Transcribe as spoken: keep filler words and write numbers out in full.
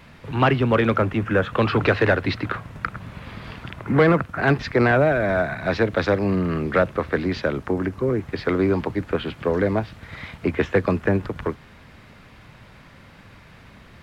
Mario Moreno Cantinflas, con su quehacer artístico. Bueno, antes que nada, hacer pasar un rato feliz al público y que se olvide un poquito de sus problemas y que esté contento porque